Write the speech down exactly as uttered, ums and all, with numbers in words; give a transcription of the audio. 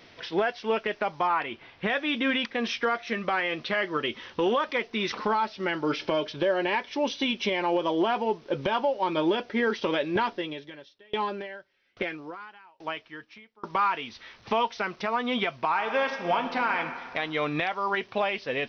Let's look at the body. Heavy duty construction by Integrity. Look at these cross members, folks. They're an actual C-channel with a level bevel on the lip here so that nothing is going to stay on there and rot out like your cheaper bodies. Folks, I'm telling you, you buy this one time and you'll never replace it. It's